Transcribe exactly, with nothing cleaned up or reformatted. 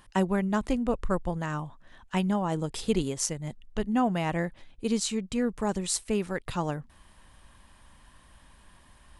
I wear nothing but purple now. I know I look hideous in it, but no matter. It is your dear brother's favorite color."